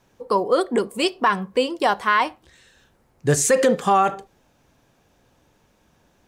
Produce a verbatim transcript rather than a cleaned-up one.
Cựu ước được viết bằng tiếng Do Thái. The second part